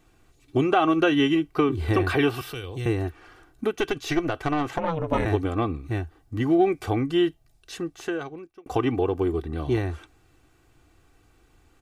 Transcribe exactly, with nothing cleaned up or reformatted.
온다 안 온다 얘기 그 좀 예. 갈렸었어요. 예. 근데 어쨌든 지금 나타나는 상황으로만 예. 보면은 예. 미국은 경기 침체하고는 좀 거리 멀어 보이거든요. 예.